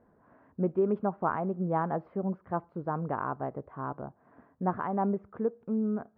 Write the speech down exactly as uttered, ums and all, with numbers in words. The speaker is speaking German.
mit dem ich noch vor einigen Jahren als Führungskraft zusammengearbeitet habe. Nach einer missglückten